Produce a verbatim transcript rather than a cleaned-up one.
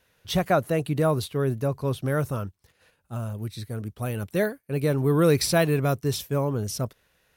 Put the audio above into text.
check out Thank You Del, the story of the Del Close Marathon, uh, which is going to be playing up there. And again, we're really excited about this film, and it's something